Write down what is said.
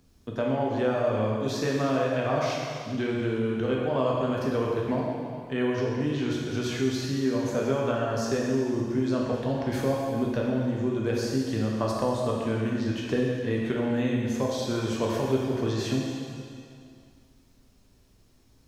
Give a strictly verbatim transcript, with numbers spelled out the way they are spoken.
notamment via euh, E C M A et R H, de, de, de répondre à la problématique de recrutement. Et aujourd'hui, je, je suis aussi en faveur d'un C N O plus important, plus fort, notamment au niveau de Bercy, qui est notre instance, notre ministre de tutelle, et que l'on ait une force sur la force de proposition.